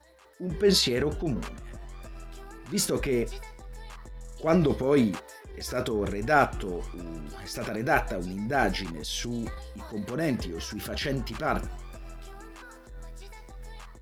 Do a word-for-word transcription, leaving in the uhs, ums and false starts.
un pensiero comune, visto che quando poi è stato redatto, è stata redatta un'indagine sui componenti o sui facenti parte